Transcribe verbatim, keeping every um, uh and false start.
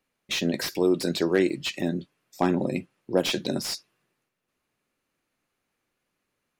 explodes into rage and, finally, wretchedness.